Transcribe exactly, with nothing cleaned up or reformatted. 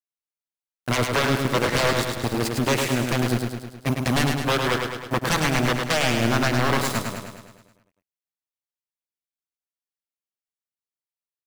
And I was praying for Brother Harris because of his condition and things, and, and then his words were, were coming and were praying, and then I noticed something.